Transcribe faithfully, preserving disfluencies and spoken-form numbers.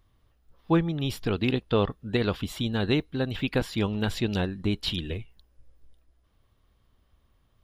Fue Ministro Director de la Oficina de Planificación Nacional de Chile.